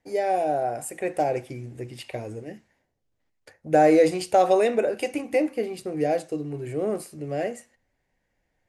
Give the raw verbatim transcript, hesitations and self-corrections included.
e a secretária aqui, daqui de casa, né? Daí a gente tava lembrando, porque tem tempo que a gente não viaja todo mundo junto e tudo mais.